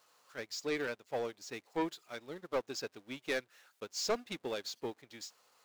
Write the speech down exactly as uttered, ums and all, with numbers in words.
Craig Slater had the following to say, quote, "I learned about this at the weekend, but some people I've spoken to